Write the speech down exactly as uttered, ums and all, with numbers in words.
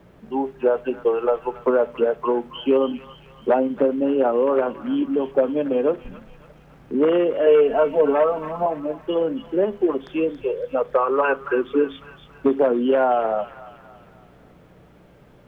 industria, sector de la cooperativa de producción, las intermediadoras y los camioneros, le eh, acordaron un aumento del tres por ciento en la tabla de precios que se había